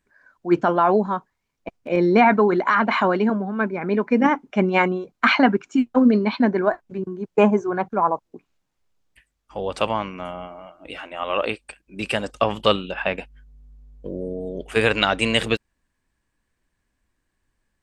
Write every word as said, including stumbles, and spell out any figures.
ويطلعوها. اللعب والقعده حواليهم وهم بيعملوا كده كان يعني احلى بكتير قوي من ان احنا دلوقتي بنجيب جاهز وناكله على طول. هو طبعا آه، يعني على رأيك دي كانت أفضل حاجة. وفكرة إن قاعدين نخبز